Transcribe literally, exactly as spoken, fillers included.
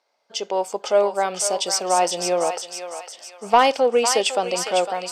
eligible for programs such as Horizon Europe. Vital research funding programs